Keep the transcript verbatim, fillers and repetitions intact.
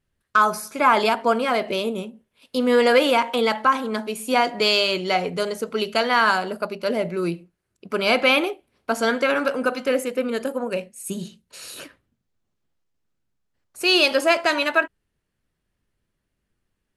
Australia ponía V P N y me lo veía en la página oficial de la- donde se publican la- los capítulos de Bluey. Y ponía V P N, pasó solamente a ver un, un capítulo de siete minutos como que, sí. Sí, entonces también aparte,